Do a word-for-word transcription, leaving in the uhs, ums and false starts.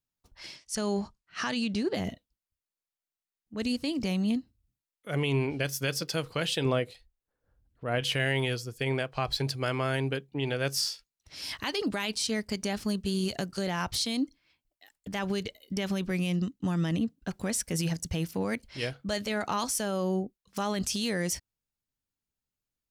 So how do you do that? What do you think, Damien? I mean, that's that's a tough question. Like, ride sharing is the thing that pops into my mind, but you know, that's. I think ride share could definitely be a good option. That would definitely bring in more money, of course, because you have to pay for it. Yeah. But there are also volunteers